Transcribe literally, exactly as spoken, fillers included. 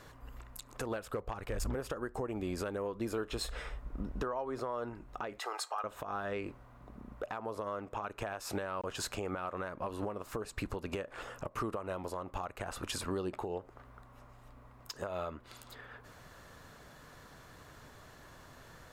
to Let's Grow Podcast. I'm going to start recording these. I know these are just, they're always on iTunes, Spotify, Amazon Podcasts now. It just came out on that. I was one of the first people to get approved on Amazon Podcasts, which is really cool. Um,